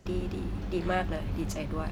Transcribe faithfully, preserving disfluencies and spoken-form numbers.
ดีดีดีมากเลยดีใจด้วย